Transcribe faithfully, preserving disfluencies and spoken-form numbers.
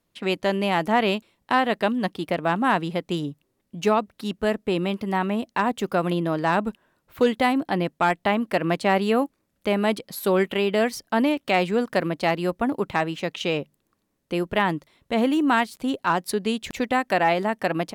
વેતનને આધારે આ રકમ નક્કી કરવામાં આવી હતી. જોબ કીપર પેમેન્ટ નામે આ ચૂકવણીનો લાભ ફૂલ ટાઈમ અને પાર્ટ ટાઈમ કર્મચારીઓ તેમજ સોલ ટ્રેડર્સ અને કેઝ્યુઅલ કર્મચારીઓ પણ ઉઠાવી શકશે. તે ઉપરાંત પહેલી માર્ચથી આજ સુધી છૂટા કરાયેલા કર્મચારી